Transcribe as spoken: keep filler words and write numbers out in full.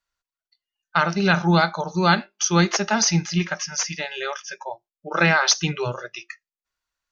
Ardi-larruak, orduan, zuhaitzetan zintzilikatzen ziren lehortzeko, urrea astindu aurretik.